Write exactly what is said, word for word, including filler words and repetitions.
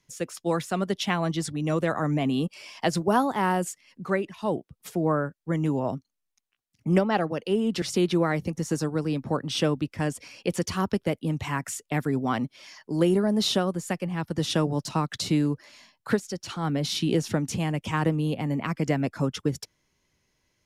explore some of the challenges. We know there are many, as well as great hope for renewal. No matter what age or stage you are, I think this is a really important show because it's a topic that impacts everyone. Later in the show, the second half of the show, we'll talk to Krista Thomas. She is from Tan Academy and an academic coach with